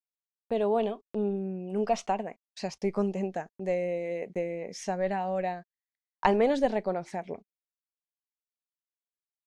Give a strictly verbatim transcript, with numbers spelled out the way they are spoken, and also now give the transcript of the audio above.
Pero bueno, mmm, nunca es tarde. O sea, estoy contenta de, de saber ahora, al menos de reconocerlo.